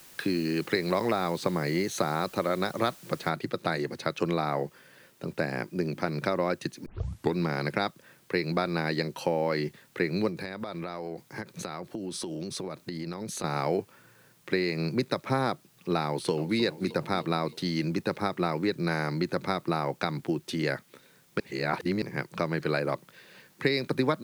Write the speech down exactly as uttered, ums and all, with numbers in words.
คือเพลงร้องลาวสมัยสาธารณรัฐประชาธิปไตยประชาชนลาวตั้งแต่หนึ่งพันเก้าร้อยเจ็ดสิบต้นมานะครับเพลงบ้านนายังคอยเพลงม่วนแท้บ้านเราฮักสาวผู้สูงสวัสดีน้องสาวเพลงมิตรภาพลาวโซเวียตมิตรภาพลาวจีนมิตรภาพลาวเวียดนามมิตรภาพลาวกัมพูเชียเป็นเหตุนี้นะครับก็ไม่เป็นไรหรอกเพลงปฏิวัติ